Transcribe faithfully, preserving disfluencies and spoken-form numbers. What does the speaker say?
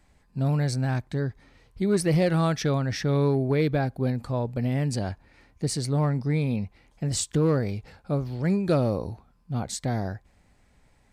Known as an actor, he was the head honcho on a show way back when called Bonanza. This is Lorne Greene and the story of Ringo, not Starr.